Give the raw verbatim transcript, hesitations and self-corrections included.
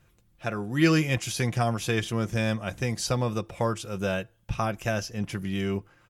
Had a really interesting conversation with him. I think some of the parts of that podcast interview